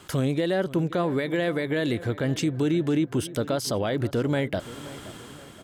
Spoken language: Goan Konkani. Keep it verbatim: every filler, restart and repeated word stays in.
थंय गेल्यार तुमकां वेगळ्या वेगळ्या लेखकांचीं बरीं बरीं पुस्तकां सवाय भितर मेळटात.